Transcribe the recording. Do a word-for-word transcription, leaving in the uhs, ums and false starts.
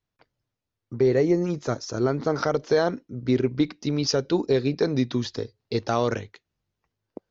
Beraien hitza zalantzan jartzean birbiktimizatu egiten dituzte, eta horrek.